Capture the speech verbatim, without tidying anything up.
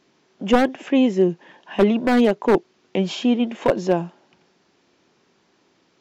John Fraser, Halimah Yacob and Shirin Fozdar.